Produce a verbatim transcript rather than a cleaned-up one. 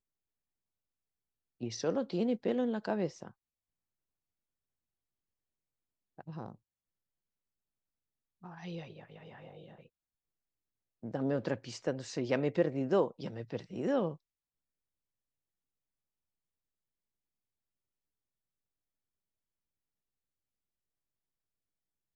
Y solo tiene pelo en la cabeza. Ajá. Ay, ay, ay, ay, ay, ay, ay. Dame otra pista, no sé, ya me he perdido, ya me he perdido.